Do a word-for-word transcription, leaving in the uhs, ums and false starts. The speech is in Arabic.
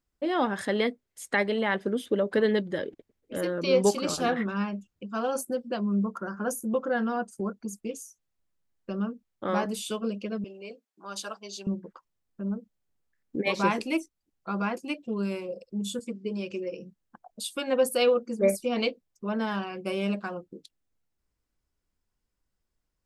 ايوه، هخليها تستعجل لي على الفلوس، ولو كده نبدأ يا آه، ستي من بكرة تشيليش ولا هم حاجة. عادي، خلاص نبدأ من بكرة، خلاص بكرة نقعد في ورك سبيس. تمام. بعد اه، الشغل كده بالليل، مش هروح الجيم بكرة. تمام. ماشي يا وابعتلك ستي. وابعتلك ونشوف الدنيا كده ايه. شوف لنا بس اي ورك سبيس ماشي. فيها نت، وانا جايه لك على طول.